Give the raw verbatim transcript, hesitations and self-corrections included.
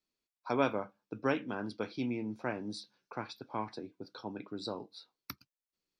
However, the Brakeman's bohemian friends crash the party, with comic results.